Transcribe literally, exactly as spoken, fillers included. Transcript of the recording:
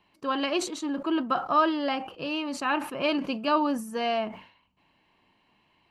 ولا ايش ايش اللي كل بقول لك ايه مش عارفه ايه اللي تتجوز آه،